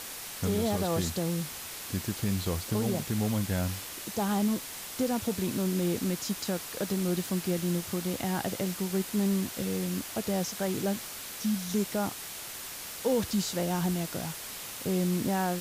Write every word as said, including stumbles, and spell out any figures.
Det er der også, også derude. Det, det findes også. Det, oh, må, ja. det må man gerne. Der er no, det, der er problemet med, med TikTok, og den måde, det fungerer lige nu på, det er, at algoritmen øh, og deres regler, de ligger... Åh, oh, de er svære at have med at gøre. Øh, jeg